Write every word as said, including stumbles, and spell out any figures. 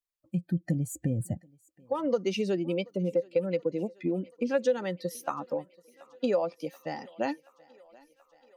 e tutte le spese. Quando ho deciso di dimettermi perché non ne potevo più, il ragionamento è stato: io ho il T F R,